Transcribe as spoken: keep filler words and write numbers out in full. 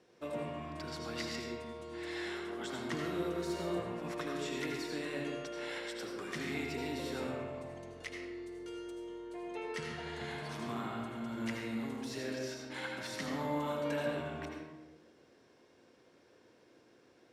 Спасти. Можно было бы снова включить свет, чтобы видеть все в моем сердце, а снова так.